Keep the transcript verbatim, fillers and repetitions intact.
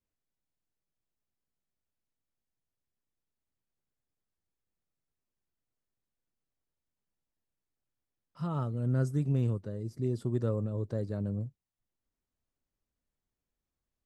हाँ, नज़दीक में ही होता है, इसलिए सुविधा होना होता है जाने में।